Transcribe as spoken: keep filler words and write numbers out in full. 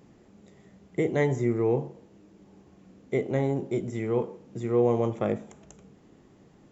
eight nine zero eight nine eight zero zero one one five